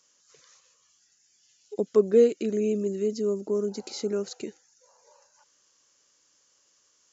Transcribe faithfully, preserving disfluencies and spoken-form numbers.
опг ильи медведева в городе киселевске